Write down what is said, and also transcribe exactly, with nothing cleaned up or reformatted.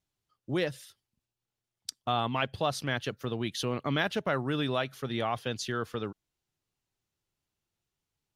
with uh, my plus matchup for the week. So a matchup I really like for the offense here for the